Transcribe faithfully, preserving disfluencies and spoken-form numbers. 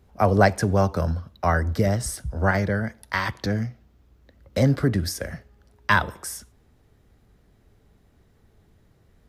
I would like to welcome our guest, writer, actor, and producer, Alex.